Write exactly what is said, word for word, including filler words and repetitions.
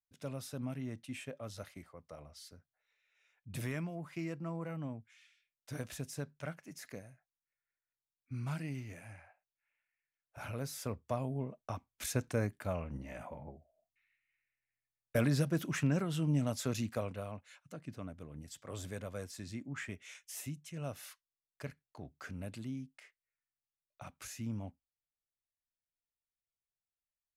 Ptala se Marie tiše a zachychotala se. Dvě mouchy jednou ranou, to je přece praktické. Marie, hlesl Paul a přetékal něhou. Elizabeth už nerozuměla, co říkal dál, a taky to nebylo nic pro zvědavé cizí uši. Cítila v krku knedlík a přímo